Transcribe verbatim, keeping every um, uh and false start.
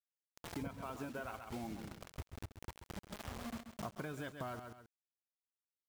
aqui na Fazenda Araponga. A presepada.